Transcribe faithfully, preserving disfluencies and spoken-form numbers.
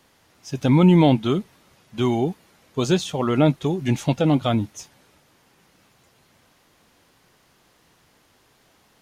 C'est un monument de de haut, posé sur le linteau d'une fontaine en granit.